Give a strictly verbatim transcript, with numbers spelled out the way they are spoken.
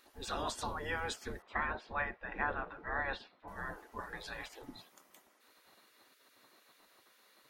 is also used to translate the head of the various foreign organizations.